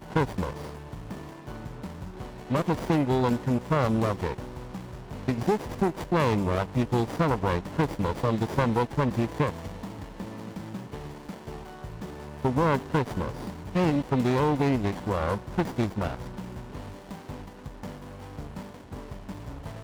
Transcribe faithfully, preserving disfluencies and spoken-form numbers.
Christmas. Not a single and confirmed logic exists to explain why people celebrate Christmas on December twenty-fifth. The word Christmas came from the Old English word Christmas.